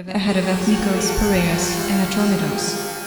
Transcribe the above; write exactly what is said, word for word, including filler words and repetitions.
ahead of Ethnikos Piraeus and Atromitos.